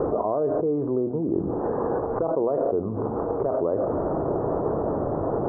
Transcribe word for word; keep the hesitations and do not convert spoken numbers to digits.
are occasionally needed. Cephalexin, Keplex,